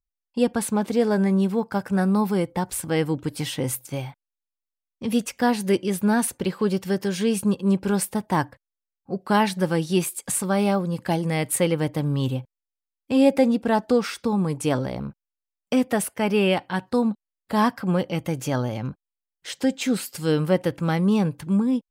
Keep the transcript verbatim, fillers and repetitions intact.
Я посмотрела на него как на новый этап своего путешествия. Ведь каждый из нас приходит в эту жизнь не просто так. У каждого есть своя уникальная цель в этом мире. И это не про то, что мы делаем. Это скорее о том, как мы это делаем. Что чувствуем в этот момент мы